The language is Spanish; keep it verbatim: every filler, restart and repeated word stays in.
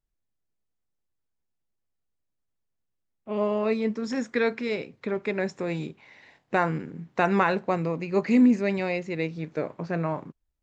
Oh, y entonces creo que creo que no estoy tan tan mal cuando digo que mi sueño es ir a Egipto. O sea, no.